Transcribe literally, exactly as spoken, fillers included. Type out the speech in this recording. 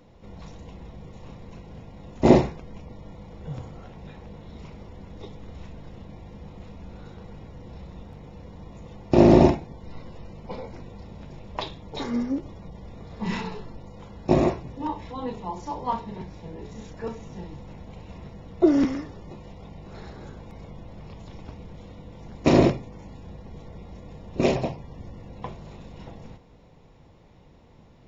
Not funny, Paul. Stop laughing at him. It's disgusting.